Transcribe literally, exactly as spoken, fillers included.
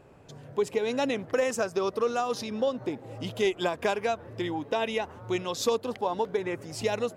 Pues que vengan empresas de otros lados y monten, y que la carga tributaria, pues nosotros podamos beneficiarlos.